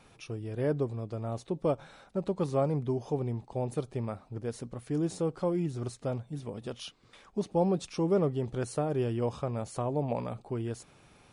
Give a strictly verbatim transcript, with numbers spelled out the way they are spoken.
je redovno da nastupa na takozvanim duhovnim koncertima, gde se profilisao kao izvrstan izvođač. Uz pomoć čuvenog impresarija Johana Salomona, koji je